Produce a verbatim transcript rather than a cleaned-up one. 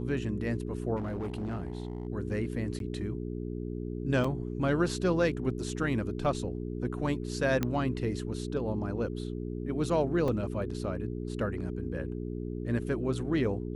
vision danced before my waking eyes. Were they fancy too? No, my wrist still ached with the strain of the tussle. The quaint, sad wine taste was still on my lips. It was all real enough, I decided, starting up in bed. And if it was real,